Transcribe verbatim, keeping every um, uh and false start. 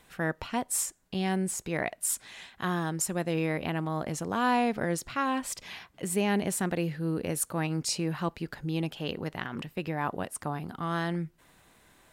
for pets and spirits. Um, so whether your animal is alive or is passed, Zan is somebody who is going to help you communicate with them to figure out what's going on.